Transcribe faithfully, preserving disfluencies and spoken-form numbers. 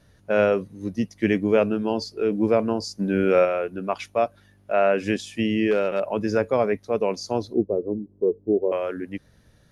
Euh, vous dites que les gouvernances, euh, gouvernances ne, euh, ne marchent pas. Euh, je suis euh, en désaccord avec toi dans le sens où, par exemple, pour euh, le nucléaire,